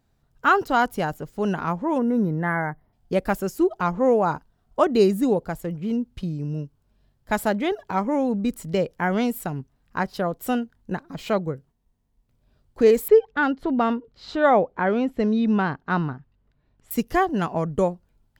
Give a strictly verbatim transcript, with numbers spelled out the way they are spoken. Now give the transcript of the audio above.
Anto ate asefo na ahoro no nyinara ye kasasu ahoro a odezi wo kasadwin pii mu. Kasadwin ahoro bi te de arensam, akyerɛwten na ahwagor. Kwesi Antobam kyerɛw arensam yi ma ama. Sika na odo